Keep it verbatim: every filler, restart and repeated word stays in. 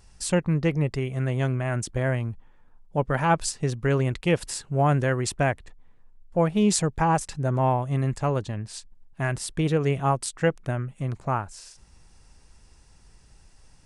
certain dignity in the young man's bearing, or perhaps his brilliant gifts won their respect, for he surpassed them all in intelligence, and speedily outstripped them in class.